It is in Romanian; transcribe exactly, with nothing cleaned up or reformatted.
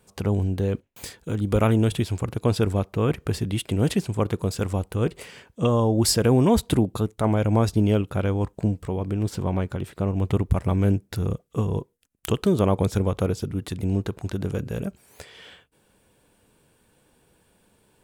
unde liberalii noștri sunt foarte conservatori, P S D-știi noștri sunt foarte conservatori, U S R-ul nostru, cât a mai rămas din el, care oricum probabil nu se va mai califica în următorul parlament, tot în zona conservatoare se duce din multe puncte de vedere.